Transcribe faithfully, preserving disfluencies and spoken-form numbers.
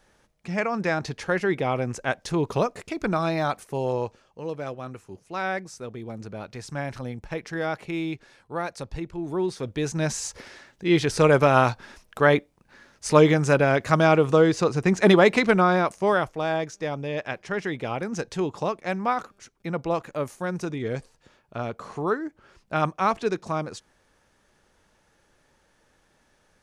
Head on down to Treasury Gardens at two o'clock. Keep an eye out for all of our wonderful flags. There'll be ones about dismantling patriarchy, rights of people, rules for business. The usual sort of uh, great slogans that uh, come out of those sorts of things. Anyway, keep an eye out for our flags down there at Treasury Gardens at two o'clock and mark in a block of Friends of the Earth uh, crew um, after the climate